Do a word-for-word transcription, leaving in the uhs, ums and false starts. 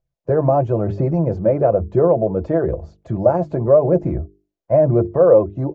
Their modular seating is made out of durable materials to last and grow with you. And with Burrow, you